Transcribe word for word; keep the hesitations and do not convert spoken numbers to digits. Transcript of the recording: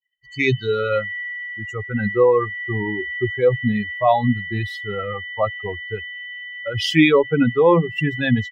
kid uh, which opened a door to to help me found this uh, quadcopter. Uh, she opened a door. His name is